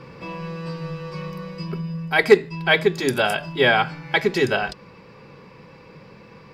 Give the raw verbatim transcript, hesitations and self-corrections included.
I could, I could do that. Yeah, I could do that.